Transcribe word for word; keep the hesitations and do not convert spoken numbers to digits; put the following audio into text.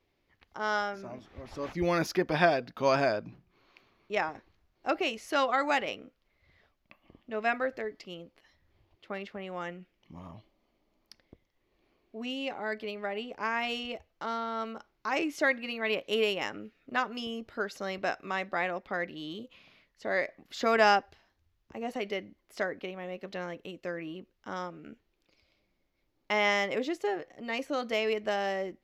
Um, Sounds, so if you want to skip ahead, go ahead. Yeah. Okay, so our wedding. November thirteenth, twenty twenty-one. Wow. We are getting ready. I um I started getting ready at eight a.m. Not me personally, but my bridal party start showed up. I guess I did start getting my makeup done at like eight thirty. Um, and it was just a nice little day. We had the